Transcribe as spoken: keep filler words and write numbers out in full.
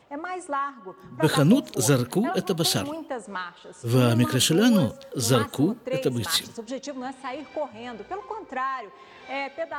בחנות זרקו את הבשר, והמקרה שלנו זרקו את הביצים.